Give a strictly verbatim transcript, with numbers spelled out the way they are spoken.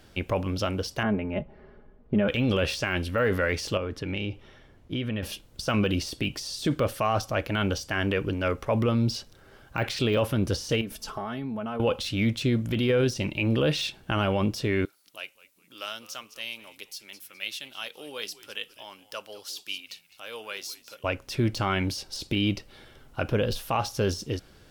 any problems understanding it. You know, English sounds very, very slow to me. Even if somebody speaks super fast, I can understand it with no problems. Actually, often to save time, when I watch YouTube videos in English and I want to like learn something or get some information, I always put it on double speed. I always put like two times speed. I put it as fast as is